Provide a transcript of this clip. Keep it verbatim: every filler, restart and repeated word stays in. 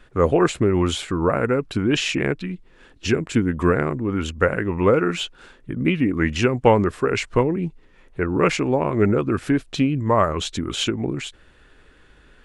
The horseman was to ride up to this shanty, jump to the ground with his bag of letters, immediately jump on the fresh pony, and rush along another fifteen miles to a similar